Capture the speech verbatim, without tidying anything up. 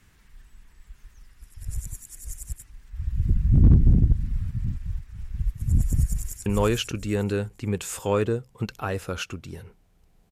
Neue Studierende, die mit Freude und Eifer studieren.